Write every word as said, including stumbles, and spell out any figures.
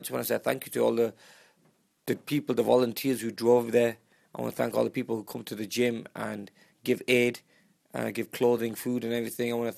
I just want to say thank you to all the the people, the volunteers who drove there. I want to thank all the people who come to the gym and give aid, uh, give clothing, food and everything. I want to